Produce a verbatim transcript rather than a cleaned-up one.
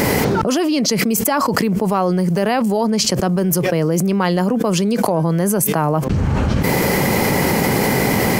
Вже в інших місцях, окрім повалених дерев, вогнища та бензопили. Знімальна група вже нікого не застала.